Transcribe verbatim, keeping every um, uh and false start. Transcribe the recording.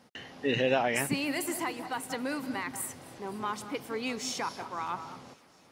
See, this is how you bust a move, Max. No mosh pit for you, Shaka Bra.